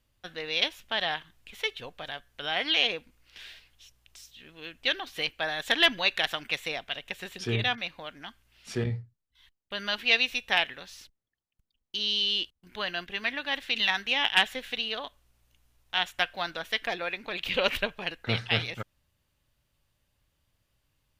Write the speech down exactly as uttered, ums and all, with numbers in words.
los bebés para, qué sé yo, para darle, yo no sé, para hacerle muecas aunque sea, para que se sintiera Sí, mejor, ¿no? sí. Pues me fui a visitarlos. Y bueno, en primer lugar, Finlandia hace frío hasta cuando hace calor en cualquier otra parte. Ahí es